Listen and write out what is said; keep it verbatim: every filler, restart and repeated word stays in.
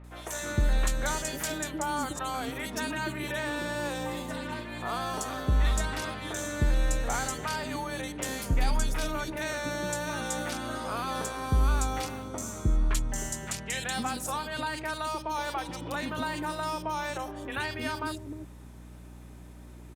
Got me feeling paranoid each and every day. Uh, I don't buy you with a gang, yeah, we still again. Uh, you never saw me like a little boy, but you play me like a little boy, though. You know me on my